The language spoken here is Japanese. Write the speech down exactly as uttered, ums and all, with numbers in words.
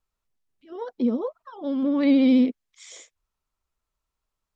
よ、ような思い